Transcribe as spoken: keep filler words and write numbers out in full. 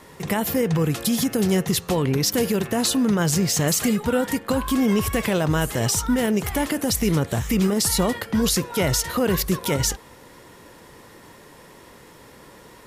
Κάθε εμπορική γειτονιά της πόλης θα γιορτάσουμε μαζί σας την πρώτη κόκκινη νύχτα Καλαμάτας με ανοιχτά καταστήματα, τιμές σοκ, μουσικές, χορευτικές.